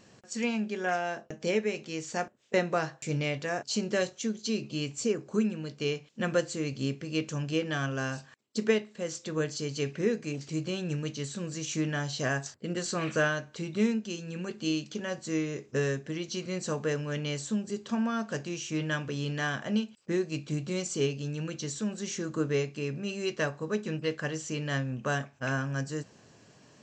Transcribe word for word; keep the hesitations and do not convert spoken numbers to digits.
Triangular Tebeki sub Pemba Juneta, Chinda Chukji, Tse Kunimute, number two, Pigi Tongena la. Tibet Festival Cheche Pyoge, Tudin Nimuji Sungzi Shunasha, in the Sonza, Tudungi Nimuti, Kinazu, Purijidin Sobengone, Sungzi Toma, Kadushu Nambayina, Ani, Pyoge Tudun Segi, Nimuji Sungzi Shugubeke, Miguita Kobajum de Karisina, Ngazu.